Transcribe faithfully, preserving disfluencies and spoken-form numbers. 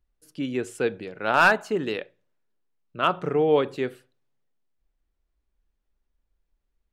собиратели, напротив,